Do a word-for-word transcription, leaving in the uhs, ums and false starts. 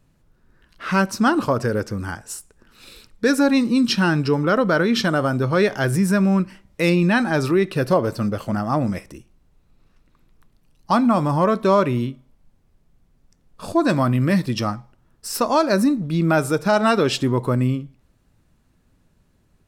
حتما خاطرتون هست. بذارین این چند جمله رو برای شنونده های عزیزمون عیناً از روی کتابتون بخونم. عمو مهدی، آن نامه ها رو داری؟ خودمانیم مهدی جان، سوال از این بیمزه تر نداشتی بکنی؟